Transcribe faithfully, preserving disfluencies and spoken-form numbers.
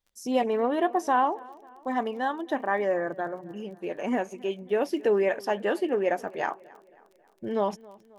Si a mí me hubiera pasado, pues a mí me da mucha rabia de verdad los hombres infieles, así que yo sí te hubiera, o sea, yo sí lo hubiera sapeado. No.